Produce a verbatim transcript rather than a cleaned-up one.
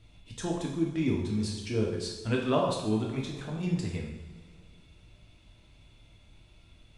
He talked a good deal to Missus Jervis, and at last ordered me to come in to him.